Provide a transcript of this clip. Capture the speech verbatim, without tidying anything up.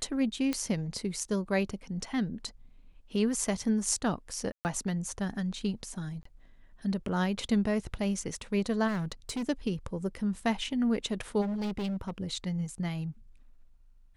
to reduce him to still greater contempt, he was set in the stocks at Westminster and Cheapside, and obliged in both places to read aloud to the people the confession which had formerly been published in his name.